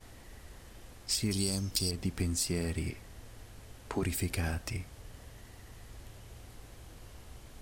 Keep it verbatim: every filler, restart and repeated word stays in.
si riempie di pensieri purificati.